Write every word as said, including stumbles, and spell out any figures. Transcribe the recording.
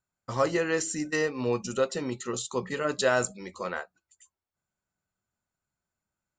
های رسیده موجودات میکروسکوپی را جذب می‌کند.